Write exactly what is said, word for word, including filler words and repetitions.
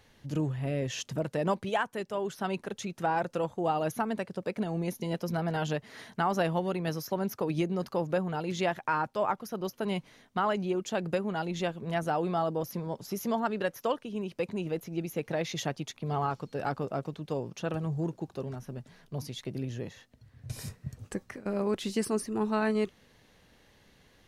Druhé, štvrté, no piaté, to už sa mi krčí tvár trochu, ale samé takéto pekné umiestnenie, to znamená, že naozaj hovoríme so slovenskou jednotkou v behu na lyžiach a to, ako sa dostane malé dievča k behu na lyžiach, mňa zaujíma, lebo si, si si mohla vybrať z toľkých iných pekných vecí, kde by si krajšie šatičky mala ako, te, ako, ako túto červenú húrku, ktorú na sebe nosíš, keď lyžuješ. Tak uh, určite som si mohla aj nie...